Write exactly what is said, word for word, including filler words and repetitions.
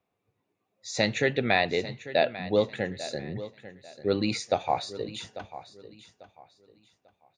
Centre demanded that Wilkerson release the hostage.